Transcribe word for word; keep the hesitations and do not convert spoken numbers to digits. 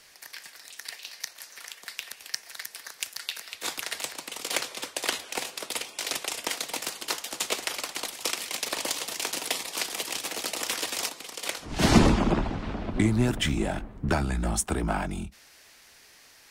Energia dalle nostre mani.